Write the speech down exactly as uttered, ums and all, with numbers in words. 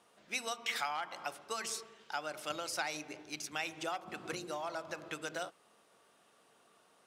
We worked hard. Of course, our fellow Sahib, it's my job to bring all of them together.